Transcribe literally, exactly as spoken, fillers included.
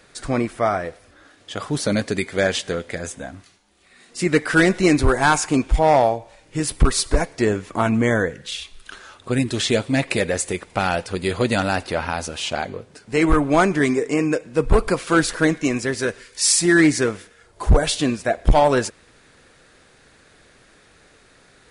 twenty-five. És a huszonötödik verstől kezdem. See, the Corinthians were asking Paul his perspective on marriage. A korintusiak megkérdezték Pált, hogy ő hogyan látja a házasságot. They were wondering, in the, the book of First Corinthians, there's a series of questions that Paul is